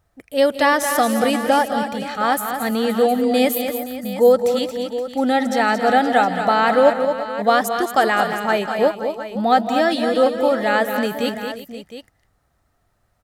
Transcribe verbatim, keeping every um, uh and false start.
एउटा समृद्ध इतिहास अनि रोमनेस्क, गोथिक, पुनर्जागरण र बारोक वास्तुकला भएको मध्य युरोपको राजनीतिक